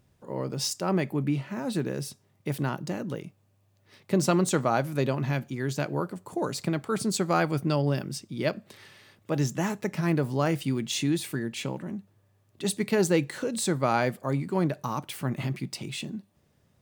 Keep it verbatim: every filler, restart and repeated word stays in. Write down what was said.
or the stomach would be hazardous, if not deadly. Can someone survive if they don't have ears that work? Of course. Can a person survive with no limbs? Yep. But is that the kind of life you would choose for your children? Just because they could survive, are you going to opt for an amputation?